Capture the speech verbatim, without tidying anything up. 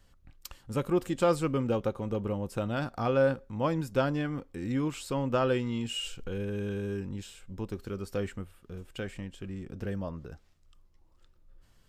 Za krótki czas, żebym dał taką dobrą ocenę, ale moim zdaniem już są dalej niż, yy, niż buty, które dostaliśmy w, wcześniej, czyli Draymondy.